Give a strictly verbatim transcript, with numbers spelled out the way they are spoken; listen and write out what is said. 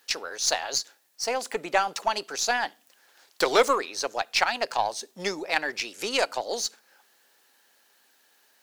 says sales could be down twenty percent. Deliveries of what China calls new energy vehicles